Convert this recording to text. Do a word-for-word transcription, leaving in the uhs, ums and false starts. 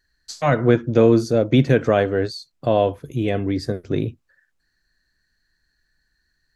Start with those uh, beta drivers of E M recently.